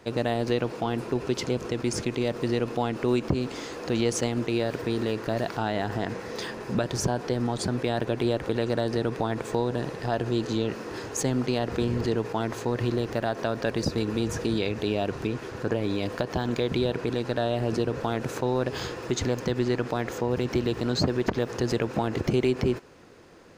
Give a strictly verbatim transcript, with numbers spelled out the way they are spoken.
लेकर आया zero point two. पिछले हफ्ते भी इसकी टीआरपी ज़ीरो पॉइंट टू ही थी, तो ये सेम टीआरपी लेकर आया है। बरसाते मौसम प्यार का टीआरपी लेकर आया ज़ीरो पॉइंट फोर। हर वीक ये same TRP zero point four ही लेकर आता होता है, और इस वीक भी इसकी यही टीआरपी रही है। कथान का टीआरपी लेकर आया है ज़ीरो पॉइंट फोर। पिछले हफ्ते भी ज़ीरो पॉइंट फोर ही थी, लेकिन उससे पिछले हफ्ते ज़ीरो पॉइंट थ्री थी।